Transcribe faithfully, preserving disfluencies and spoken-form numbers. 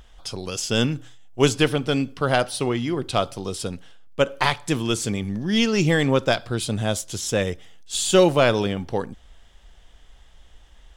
to listen was different than perhaps the way you were taught to listen. But active listening, really hearing what that person has to say, so vitally important.